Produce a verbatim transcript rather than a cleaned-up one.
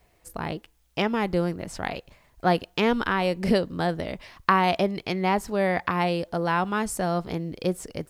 It's like, am I doing this right? Like, am I a good mother? I and and that's where I allow myself, and it's it's